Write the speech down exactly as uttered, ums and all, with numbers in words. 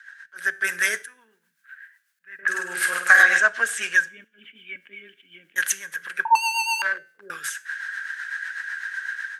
pues depende de tu, de tu fortaleza, pues sigues viendo el siguiente y el siguiente y el siguiente, porque